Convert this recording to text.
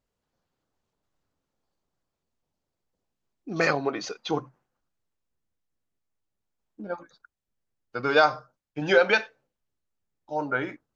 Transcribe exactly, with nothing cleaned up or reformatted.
Mèo mà lại sợ chuột. Mèo. Từ từ nha. Hình như em biết con đấy